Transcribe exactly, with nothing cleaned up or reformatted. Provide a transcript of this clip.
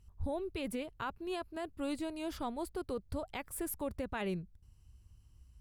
Home পেজে আপনি আপনার প্রয়োজনীয় সমস্ত তথ্য অ্যাক্সেস করতে পারেন।